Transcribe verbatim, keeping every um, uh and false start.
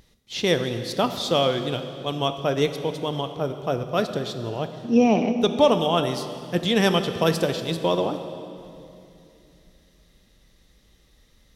sharing stuff. So, you know, one might play the Xbox, one might play the, play the PlayStation and the like. Yeah. The bottom line is, do you know how much a PlayStation is, by the way?